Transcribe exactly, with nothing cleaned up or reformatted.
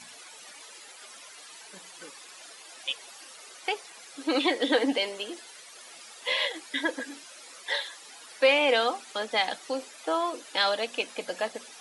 Sí, lo entendí. Pero, o sea, justo ahora que, que tocas